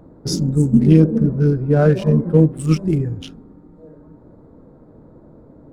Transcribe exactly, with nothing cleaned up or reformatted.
Do bilhete de viagem todos os dias.